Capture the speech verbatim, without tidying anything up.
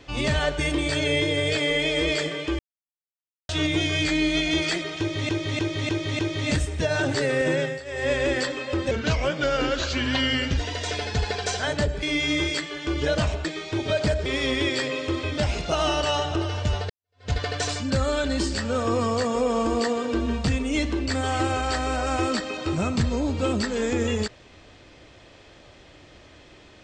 يا دنيا يستاهل دمعنا شي انا في جرحتك وبقت محتارة شلون شلون دنيتنا هم وقهري